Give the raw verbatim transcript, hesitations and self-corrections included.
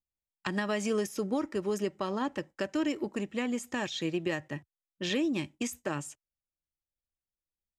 Она возилась с уборкой возле палаток, которые укрепляли старшие ребята – Женя и Стас.